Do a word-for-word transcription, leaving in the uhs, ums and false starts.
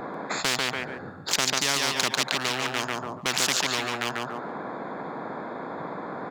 Santiago capítulo uno, versículo uno.